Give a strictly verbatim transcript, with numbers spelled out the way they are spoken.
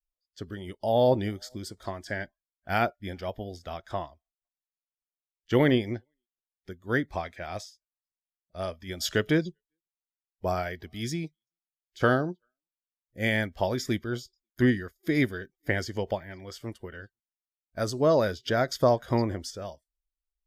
to bring you all new exclusive content at the undroppables dot com. Joining the great podcast of The Unscripted by DeBeasy, Term, and Polysleepers, three of your favorite fantasy football analysts from Twitter, as well as Jax Falcone himself.